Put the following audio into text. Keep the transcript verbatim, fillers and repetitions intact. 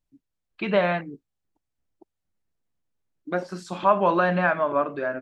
كده يعني. بس الصحاب والله نعمة برضه يعني.